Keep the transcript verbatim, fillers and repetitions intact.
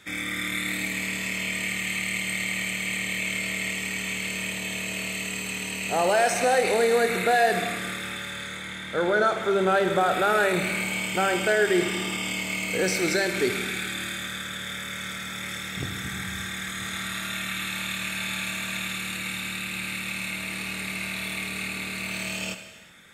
Uh, last night when we went to bed, or went up for the night about nine, nine thirty, this was empty.